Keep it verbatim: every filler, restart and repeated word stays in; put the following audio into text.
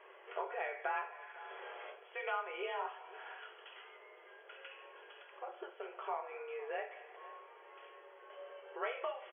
Okay, back. Tsunami, yeah. Also some calming music. Rainbow